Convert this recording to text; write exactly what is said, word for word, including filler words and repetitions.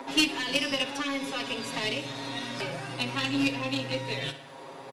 keep a little bit of time so I can study. And how do you how do you get there?